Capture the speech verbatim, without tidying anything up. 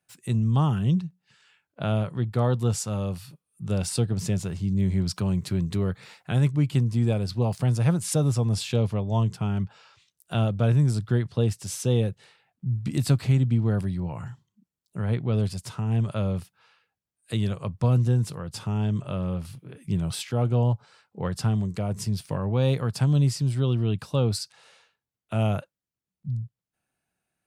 in mind, uh, regardless of the circumstance that he knew he was going to endure. And I think we can do that as well. Friends, I haven't said this on this show for a long time, uh, but I think this is a great place to say it. It's okay to be wherever you are, right? Whether it's a time of, you know, abundance or a time of, you know, struggle, or a time when God seems far away, or a time when he seems really, really close. Uh,